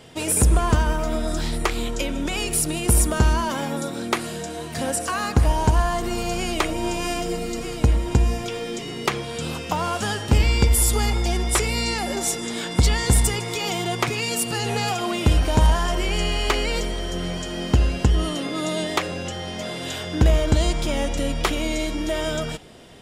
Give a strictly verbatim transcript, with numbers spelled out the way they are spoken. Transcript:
We smile, it makes me smile, 'cause I got it. All the pain, sweat and tears just to get a piece, but now we got it. Ooh. Man, look at the kid now.